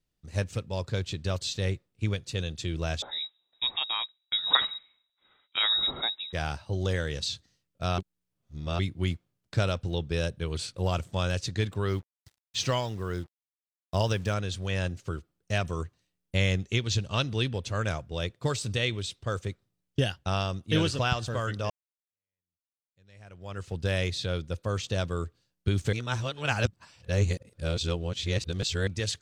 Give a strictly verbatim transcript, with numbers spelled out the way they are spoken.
head football coach at Delta State. He went ten and two last year. Yeah, hilarious. Uh, we, we cut up a little bit. It was a lot of fun. That's a good group, strong group. All they've done is win forever. And it was an unbelievable turnout, Blake. Of course, the day was perfect. Yeah. Um, you it know, was the clouds burned off, and they had a wonderful day. So the first ever Boo Fair. My husband went out of they uh, so once she asked the Mister Disc